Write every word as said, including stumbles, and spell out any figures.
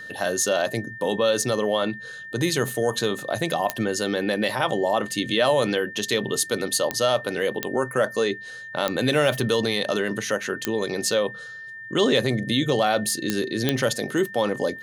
It has, uh, I think, Boba is another one. But these are forks of, I think, optimism. And then they have a lot of T V L, and they're just able to spin themselves up, and they're able to work correctly. Um, and they don't have to build any other infrastructure or tooling. And so really, I think the Yuga Labs is is an interesting proof point of like